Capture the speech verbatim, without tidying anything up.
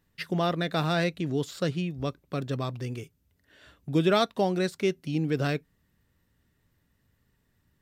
नीतीश कुमार ने कहा है कि वो सही वक्त पर जवाब देंगे। गुजरात कांग्रेस के तीन विधायक